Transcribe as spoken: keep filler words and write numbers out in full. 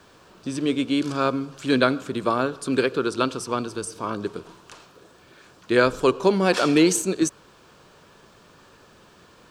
die Sie mir gegeben haben. Vielen Dank für die Wahl zum Direktor des Landschaftsverbandes Westfalen-Lippe. Der Vollkommenheit am nächsten ist